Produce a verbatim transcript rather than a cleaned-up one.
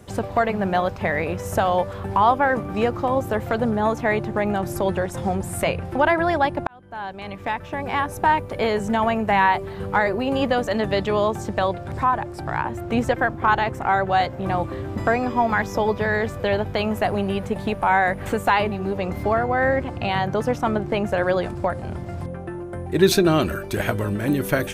Supporting the military, so all of our vehicles, they're for the military to bring those soldiers home safe. What I really like about the manufacturing aspect is knowing that all right, we need those individuals to build products for us. These different products are what, you know, bring home our soldiers. They're the things that we need to keep our society moving forward, and those are some of the things that are really important. It is an honor to have our manufacturing